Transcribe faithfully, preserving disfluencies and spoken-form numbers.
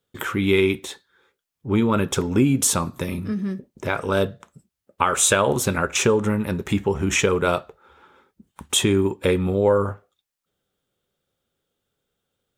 create, we wanted to lead something mm-hmm. that led ourselves and our children and the people who showed up to a more